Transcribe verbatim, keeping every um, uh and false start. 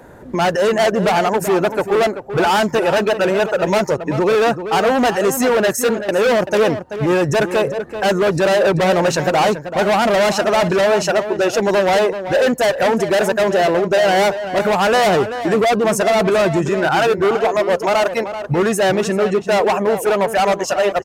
mahadcelin aad u baahan aan u fiiro dadka kulan bilcaanta iyo ragga dhalinyarta dhammaantood duqeyda aan ugu mahadcelin si wanaagsan inay u hortageen geeda jarka aad loo jaray ee baahan oo meeshan ka dhacay marka waxaan rabaa shaqada bilaabay shaqa ku dayasho mudan waaye the entire county Garissa county ayaa lagu dayanayaa marka waxaan leeyahay idinku aad uma shaqada bilaabay joojina anaga dawladda wax ma qabato mar arkin booliis ayaa meeshan noo joogta wax nagu filan oo fiican oo shaqada